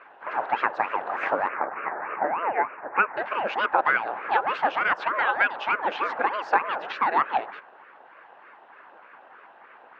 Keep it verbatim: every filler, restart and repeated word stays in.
Wytyczne podają, ja myślę, że racjonalna liczebność jest granica między czterema.